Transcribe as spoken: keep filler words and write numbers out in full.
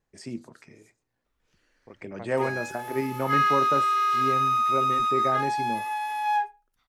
sí, porque, porque lo llevo en la sangre y no me importa quién realmente gane, sino